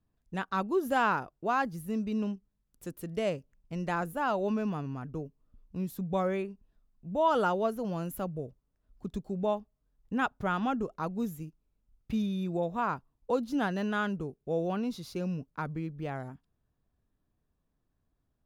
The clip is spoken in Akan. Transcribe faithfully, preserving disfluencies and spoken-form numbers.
Na agudze a wɔagyedze binom tete dɛ ndadze a wɔmemamema do, nsubɔre, bɔɔl a wɔdze hɔn nsa bɔ, kutukubɔ, na prama do agudze pii wɔ hɔ a ogyina ne nan do wɔ hɔn nhyehyɛɛ mu aber biara.